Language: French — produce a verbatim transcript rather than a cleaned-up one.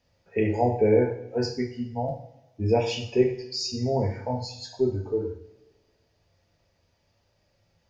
et grands-pères, respectivement, des architectes Simon et Francisco de Colón.